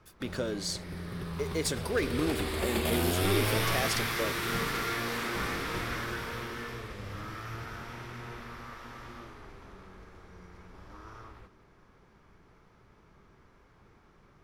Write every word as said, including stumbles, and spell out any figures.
because it, it's a great movie and it was really fantastic, but